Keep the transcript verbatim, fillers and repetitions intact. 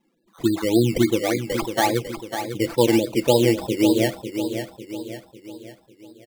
fins a un gigabyte d'espai de forma totalment segura.